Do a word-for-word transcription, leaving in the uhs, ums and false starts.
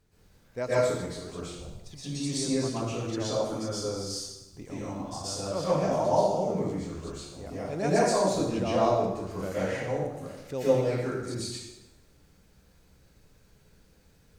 That's, That's what makes it personal. So do you see as much of yourself in this as the Omaha stuff? Oh, yeah, all, all the movies are personal. Yeah. Yeah. And, that's and that's also the job of the professional right. filmmaker is